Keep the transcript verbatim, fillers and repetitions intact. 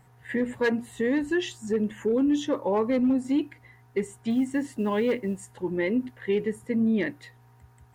Für französisch-sinfonische Orgelmusik ist dieses neue Instrument prädestiniert.